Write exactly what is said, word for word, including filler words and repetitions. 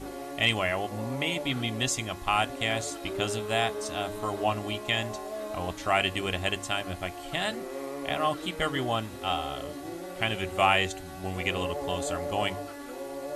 Anyway, I will maybe be missing a podcast because of that uh, for one weekend. I will try to do it ahead of time if I can, and I'll keep everyone uh, kind of advised when we get a little closer. I'm going